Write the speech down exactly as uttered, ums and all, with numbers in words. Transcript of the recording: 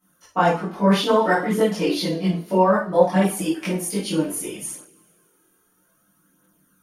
by proportional representation in four multi-seat constituencies.